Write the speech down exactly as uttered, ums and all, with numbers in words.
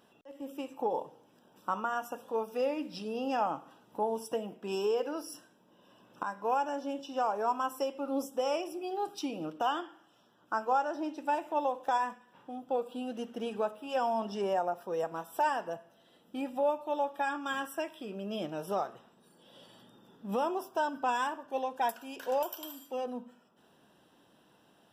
Olha que ficou. A massa ficou verdinha, ó, com os temperos. Agora a gente, ó, eu amassei por uns dez minutinhos, tá? Agora a gente vai colocar um pouquinho de trigo aqui onde ela foi amassada e vou colocar a massa aqui, meninas, olha. Vamos tampar, vou colocar aqui ou com um pano